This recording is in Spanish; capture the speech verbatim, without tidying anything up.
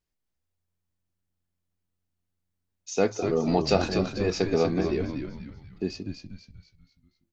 Exacto, pero mucha gente se quedó en medio. Sí, sí.